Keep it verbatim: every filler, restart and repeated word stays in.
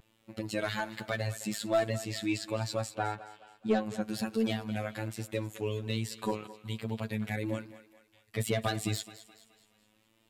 pencerahan kepada siswa dan siswi sekolah swasta yang satu-satunya menerapkan sistem full day school di Kabupaten Karimun. Kesiapan siswa